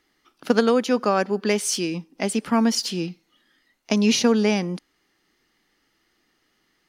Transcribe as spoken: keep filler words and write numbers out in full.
For the Lord your God will bless you, as he promised you, and you shall lend,